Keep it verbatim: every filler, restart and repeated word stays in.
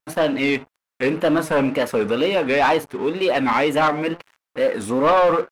مثلا ايه، انت مثلا كصيدليه جاي عايز تقول لي انا عايز اعمل زرار